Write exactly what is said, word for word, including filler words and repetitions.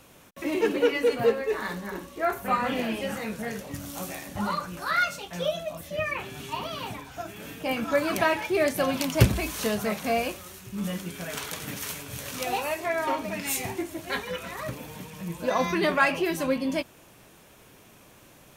You're fine. Just in prison. Okay. Oh gosh, I can't even see your head. Okay, bring it back here so we can take pictures, okay? Yeah, let her open it. You open it right here so we can take